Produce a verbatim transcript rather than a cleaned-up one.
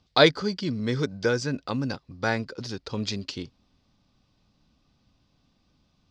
ꯑꯩꯈꯣꯏꯒꯤ ꯃꯤꯍꯨꯠ ꯗꯖꯟ ꯑꯃꯅ ꯕꯦꯡꯛ ꯑꯗꯨꯗ ꯊꯣꯝꯖꯤꯟꯈꯤ꯫